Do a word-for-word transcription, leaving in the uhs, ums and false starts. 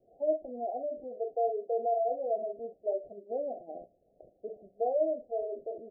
personal energy, but the, the lower energy flow can ruin her. It's very important that you